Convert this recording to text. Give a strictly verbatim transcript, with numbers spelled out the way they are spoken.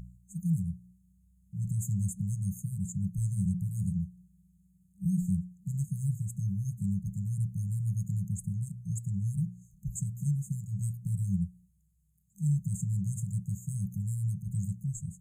Τι κάναμε? Ρώτησε ένας κουνάδας φίλος με πόδια για παράδειγμα. Όχι, δεν είχα έρθει στο Λάκωνο από την ώρα που ανέλαβα την αποστολή ως την ώρα που ξεκίνησε η δουλειά εκπαιδεύει. Θέλετε να συναντήσετε τυχαία κανέναν από τους δικούς σας?